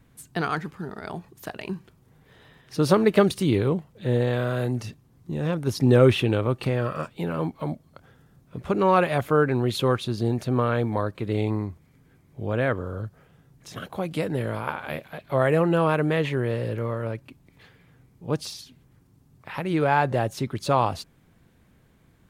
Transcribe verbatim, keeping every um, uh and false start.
in an entrepreneurial setting. So somebody comes to you and you have this notion of, okay, I, you know, I'm, I'm putting a lot of effort and resources into my marketing, whatever. It's not quite getting there, I, I, or I don't know how to measure it, or like, what's, how do you add that secret sauce?